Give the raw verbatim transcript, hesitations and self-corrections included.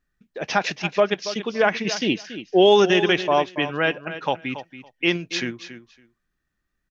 attach a debugger to S Q L, you actually see all the database files being read and copied into